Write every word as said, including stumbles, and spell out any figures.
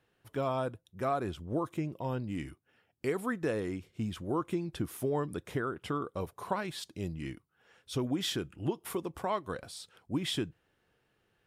God, God is working on you. Every day, He's working to form the character of Christ in you. So we should look for the progress. We should